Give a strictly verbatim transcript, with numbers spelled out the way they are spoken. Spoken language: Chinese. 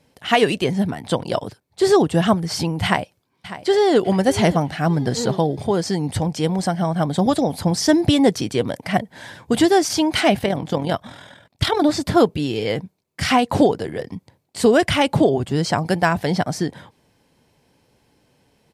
还有一点是蛮重要的，就是我觉得他们的心态，就是我们在采访他们的时候、嗯、或者是你从节目上看到他们的时候，或者我从身边的姐姐们看，我觉得心态非常重要。他们都是特别开阔的人。所谓开阔，我觉得想要跟大家分享的是，